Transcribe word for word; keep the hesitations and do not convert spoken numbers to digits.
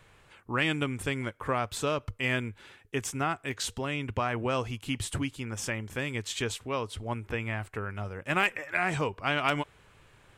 random thing that crops up, and it's not explained by, well, he keeps tweaking the same thing. It's just, well, it's one thing after another. And I and I hope I, I'm